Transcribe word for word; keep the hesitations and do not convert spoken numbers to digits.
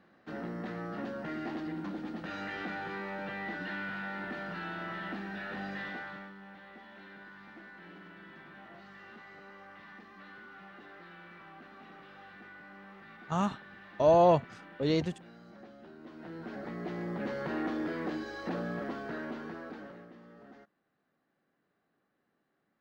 Hah? Oh, oh ya itu.